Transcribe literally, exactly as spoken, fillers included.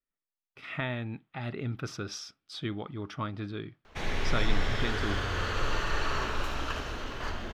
can add emphasis to what you're trying to do. So, you know, gentle.